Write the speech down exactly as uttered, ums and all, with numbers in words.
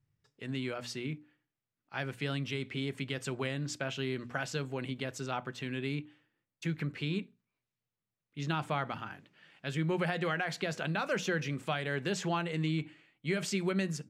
in the U F C. I have a feeling J P, if he gets a win, especially impressive when he gets his opportunity to compete, he's not far behind. As we move ahead to our next guest, another surging fighter, this one in the U F C Women's